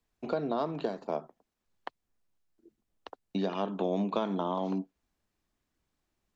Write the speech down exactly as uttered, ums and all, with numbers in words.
उनका नाम क्या था? यार बॉम्ब का नाम।